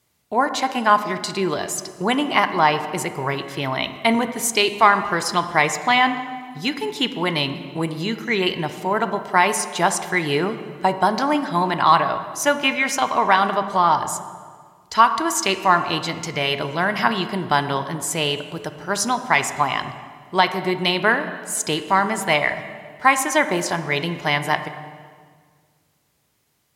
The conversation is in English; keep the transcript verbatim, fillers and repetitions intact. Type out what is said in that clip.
Or checking off your to-do list. Winning at life is a great feeling. And with the State Farm Personal Price Plan, you can keep winning when you create an affordable price just for you by bundling home and auto. So give yourself a round of applause. Talk to a State Farm agent today to learn how you can bundle and save with the Personal Price Plan. Like a good neighbor, State Farm is there. Prices are based on rating plans that